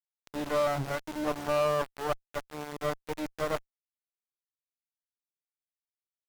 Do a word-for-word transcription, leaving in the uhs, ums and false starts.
إله إلا الله وحده لا شريك له